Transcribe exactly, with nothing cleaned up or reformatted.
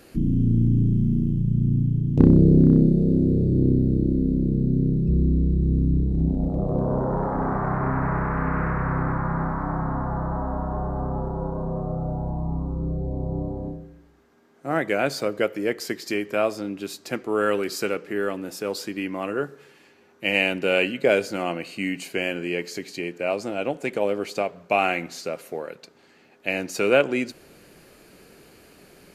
Alright guys, so I've got the X sixty-eight thousand just temporarily set up here on this L C D monitor, and uh, you guys know I'm a huge fan of the X sixty-eight thousand. I don't think I'll ever stop buying stuff for it, and so that leads